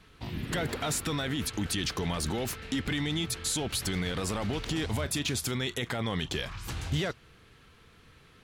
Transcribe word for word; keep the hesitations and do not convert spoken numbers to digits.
Как остановить утечку мозгов и применить собственные разработки в отечественной экономике. Я